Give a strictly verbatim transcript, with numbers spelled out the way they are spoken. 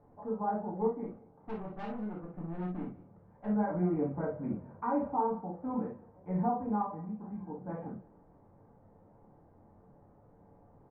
life were working for the betterment of the community, and that really impressed me. I found fulfillment in helping out in Meet the People sessions.